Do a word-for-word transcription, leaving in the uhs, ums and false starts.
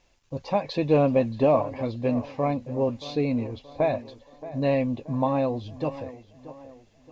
A taxidermied dog has been Frank Wood Senior's pet, named Miles Duffy.